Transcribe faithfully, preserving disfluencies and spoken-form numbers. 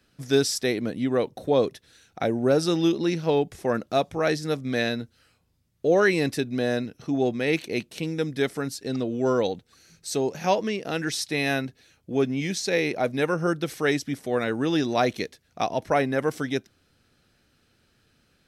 this statement. You wrote, quote, "I resolutely hope for an uprising of men, oriented men who will make a kingdom difference in the world." So help me understand when you say, I've never heard the phrase before and I really like it. I'll probably never forget.